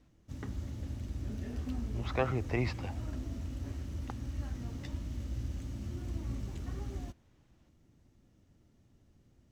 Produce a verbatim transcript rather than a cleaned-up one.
Ну скажи, триста.